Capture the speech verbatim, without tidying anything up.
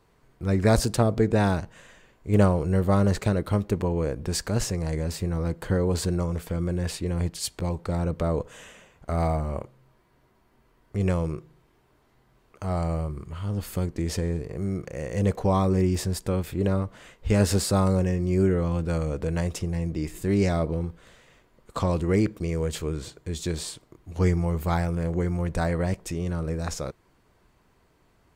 Like, that's a topic that, you know, Nirvana is kind of comfortable with discussing, I guess. You know, like, Kurt was a known feminist. You know, he spoke out about, uh, you know, um, how the fuck do you say it? Inequalities and stuff, you know. He has a song on In Utero, the, the nineteen ninety-three album, called Rape Me, which was, is just way more violent, way more direct, you know, like, that's a